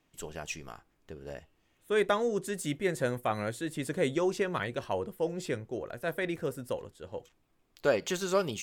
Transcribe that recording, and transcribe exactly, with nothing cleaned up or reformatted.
做下去嘛，对不对？所以当务之急变成反而是其实可以优先买一个好的风险过来，在菲利克斯走了之后。对，就是说你